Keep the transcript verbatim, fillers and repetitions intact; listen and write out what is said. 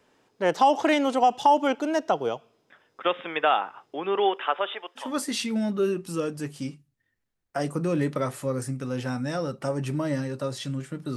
네, 타오 크레인 노조가 파업을 끝냈다고요? 그렇습니다. 오늘로 다섯 시부터. Deixa eu assistir um ou dois episódios aqui. Aí quando eu olhei pra fora assim pela janela, tava de manhã e eu tava assistindo o último episódio.